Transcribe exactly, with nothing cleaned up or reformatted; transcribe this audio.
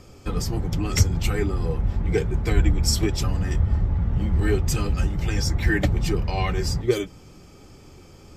Smoking blunts in the trailer, or you got the thirty with the switch on it. You real tough. Now you playing security, but you're an artist. You got to